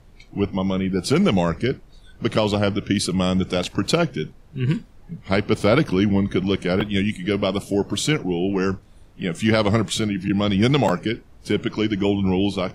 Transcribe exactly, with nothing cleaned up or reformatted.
with my money that's in the market because I have the peace of mind that that's protected. Mm-hmm. Hypothetically, one could look at it, you know, you could go by the four percent rule where, you know, if you have one hundred percent of your money in the market, typically the golden rule is I